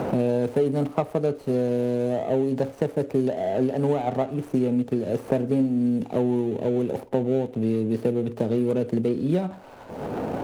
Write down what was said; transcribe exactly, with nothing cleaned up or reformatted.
فإذا انخفضت أو إذا اختفت الأنواع الرئيسية مثل السردين أو أو الأخطبوط بسبب التغيرات البيئية،